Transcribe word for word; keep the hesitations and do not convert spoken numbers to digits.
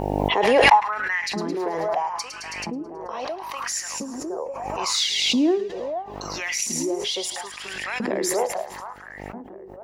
Have you ever met my friend Betty? I don't think so. Is she? Yes, she's cooking burgers.